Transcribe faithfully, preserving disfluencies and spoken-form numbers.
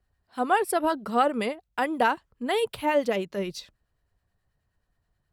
हमरसभक घरमे अंडा नहि खायल जाइत अछि।